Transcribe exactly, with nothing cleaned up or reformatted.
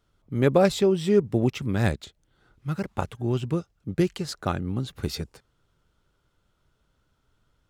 مےٚ باسیٛوو ز بہٕ وٕچھِ میچ مگر پتہٕ گوس بہٕ بیٚکس کامہ منٛز پھٔسِتھ۔